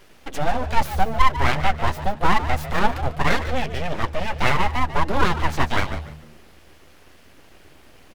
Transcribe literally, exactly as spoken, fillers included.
જોયું કે સુંદર ભયાનક વસ્તુ પર દસ્તાવેજ ઉપરાંતની જે લોકોએ ત્યારે બધું આકર્ષક લાગ્યું.